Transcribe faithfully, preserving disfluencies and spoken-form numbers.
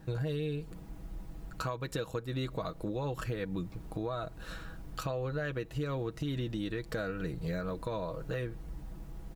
คือให้เขาไปเจอคนที่ดีกว่ากูว่าโอเคมึงกูว่าเขาได้ไปเที่ยวที่ดีๆด้วยกันอะไรเงี้ยแล้วก็ได้